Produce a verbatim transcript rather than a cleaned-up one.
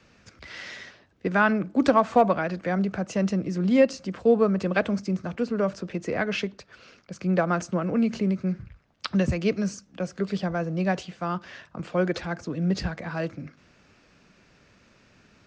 Wir waren gut darauf vorbereitet. Wir haben die Patientin isoliert, die Probe mit dem Rettungsdienst nach Düsseldorf zur P C R geschickt. Das ging damals nur an Unikliniken. Und das Ergebnis, das glücklicherweise negativ war, am Folgetag so im Mittag erhalten.